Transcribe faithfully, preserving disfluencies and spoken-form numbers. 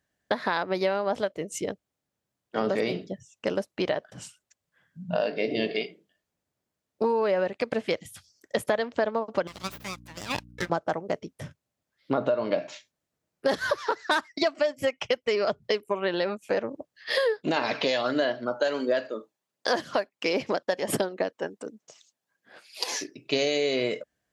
Ajá, me llama más la atención los Ok, ninjas que los piratas. ok, ok. Uy, a ver, ¿qué prefieres? ¿Estar enfermo por el resto de tu vida o matar a un gatito? Matar a un gato. Yo pensé que te ibas a ir por el enfermo. Nah, ¿qué onda? Matar a un gato. Ok, matarías a un gato entonces. Sí, ¿Qué?